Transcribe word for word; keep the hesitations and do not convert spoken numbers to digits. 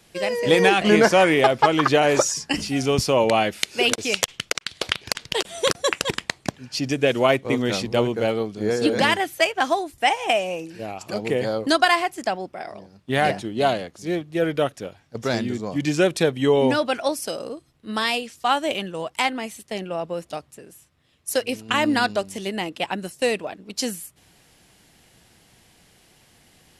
You gotta say Lenaki, sorry, I apologize. She's also a wife. Thank yes. you. She did that white thing welcome, where she double barreled. Yeah, yeah, you yeah. gotta say the whole thing. Yeah, okay. Barrel. No, but I had to double barrel. Yeah. You had yeah. to, yeah, yeah, because you're, you're a doctor. A brand so you, as well. You deserve to have your... No, but also, my father-in-law and my sister-in-law are both doctors. So if mm. I'm now Doctor Lenaki, I'm the third one, which is...